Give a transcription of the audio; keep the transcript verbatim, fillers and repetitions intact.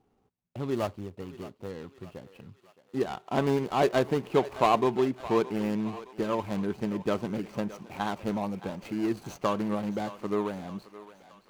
He'll be lucky if they get their projection. Yeah, I mean, I, I think he'll probably put in Darrell Henderson. It doesn't make sense to have him on the bench. He is the starting running back for the Rams.